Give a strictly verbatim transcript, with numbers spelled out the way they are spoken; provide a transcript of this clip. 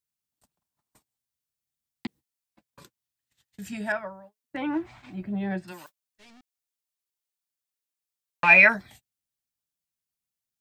If you have a roll thing, you can use the roll thing. Fire.